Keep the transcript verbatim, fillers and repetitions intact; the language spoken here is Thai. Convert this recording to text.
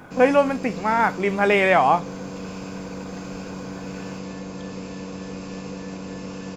เฮ้ยโรแมนติกมากริมทะเลเลยเหรอ